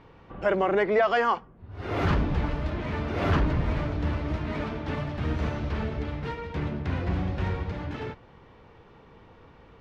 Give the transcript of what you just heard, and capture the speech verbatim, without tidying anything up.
फिर मरने के लिए आ गए यहाँ?